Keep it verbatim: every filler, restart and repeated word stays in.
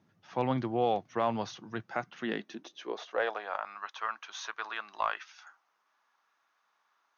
Following the war, Brown was repatriated to Australia and returned to civilian life.